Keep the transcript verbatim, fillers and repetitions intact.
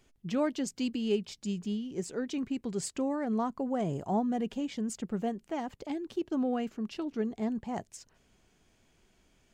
Georgia's D B H D D is urging people to store and lock away all medications to prevent theft and keep them away from children and pets.